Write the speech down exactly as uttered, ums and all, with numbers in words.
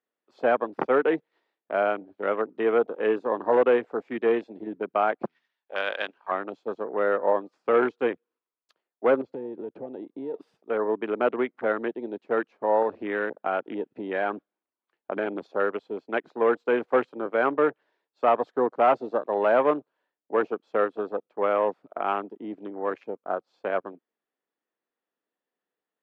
seven thirty. Um, Reverend David is on holiday for a few days, and he'll be back uh, in harness, as it were, on Thursday. Wednesday, the twenty-eighth, there will be the midweek prayer meeting in the church hall here at eight p m And then the services next Lord's Day, the first of November, Sabbath school classes at eleven, worship services at twelve, and evening worship at seven.